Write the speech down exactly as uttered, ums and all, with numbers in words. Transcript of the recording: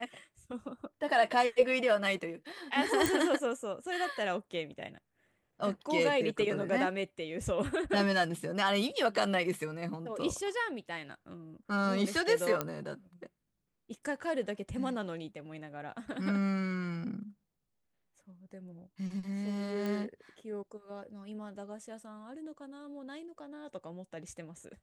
そう。だから買い食いではないという。あ、そうそうそうそうそう。それだったら OK みたいな。学校帰りっていうのがダメっていう、そう。ダメなんですよね。あれ意味わかんないですよね、本当。一緒じゃんみたいな。うん。うん、一緒ですよね、だって。一回帰るだけ手間なのにって思いながら。うーん。そう、でも、そういう記憶が、の今、駄菓子屋さんあるのかな、もうないのかなとか思ったりしてます。